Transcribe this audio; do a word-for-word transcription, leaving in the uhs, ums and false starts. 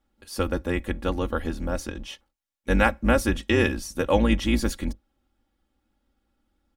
so that they could deliver his message. And that message is that only Jesus can